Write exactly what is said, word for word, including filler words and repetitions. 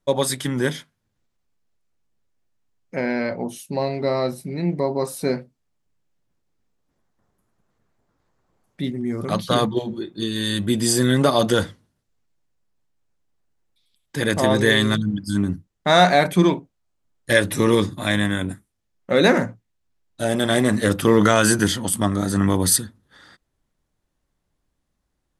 Babası kimdir? Ee, Osman Gazi'nin babası. Bilmiyorum ki. Hatta bu e, bir dizinin de adı. T R T'de Allah. yayınlanan bir dizinin. Ha, Ertuğrul. Ertuğrul. Aynen öyle. Öyle mi? Aynen aynen. Ertuğrul Gazi'dir. Osman Gazi'nin babası.